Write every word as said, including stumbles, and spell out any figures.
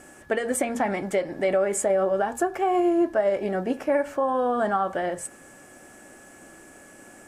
But at the same time, it didn't. They'd always say, oh, well, that's okay, but, you know, be careful and all this.